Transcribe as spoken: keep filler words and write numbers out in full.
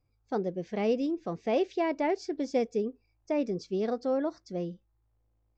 van de bevrijding van vijf jaar Duitse bezetting tijdens Wereldoorlog twee.